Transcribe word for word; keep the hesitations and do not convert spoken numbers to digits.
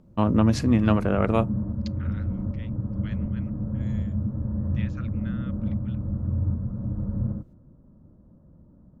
No, no me sé ni el nombre, la verdad. Ah, ok. Bueno, bueno. Eh, ¿tienes alguna película?